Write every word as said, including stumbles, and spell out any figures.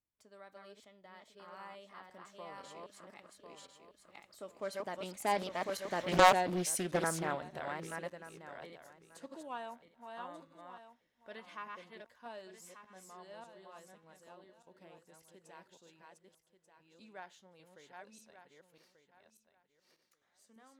to the revelation that I have control over okay. issues. Okay. So of course, with that being said, of course, with that being said, we see that I'm now in there. I'm not that I'm now in there. It took a while, um, but it happened because my mom was realizing, like, oh, okay, this kid's actually irrationally afraid of this thing. So now